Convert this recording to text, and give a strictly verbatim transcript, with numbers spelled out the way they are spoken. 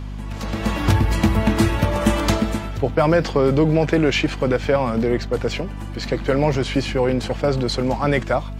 Pour permettre d'augmenter le chiffre d'affaires de l'exploitation, puisqu'actuellement je suis sur une surface de seulement un hectare.